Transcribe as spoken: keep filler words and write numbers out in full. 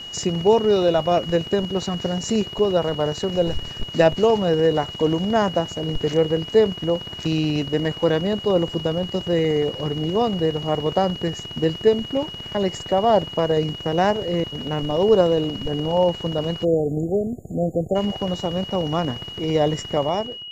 cimborrio de la, del templo San Francisco, de reparación de, de aplomes de las columnatas al interior del templo y de mejoramiento de los fundamentos de hormigón de los arbotantes del templo, al excavar para instalar eh, la armadura del, del nuevo fundamento de hormigón, nos encontramos con osamentas humanas. Y al excavar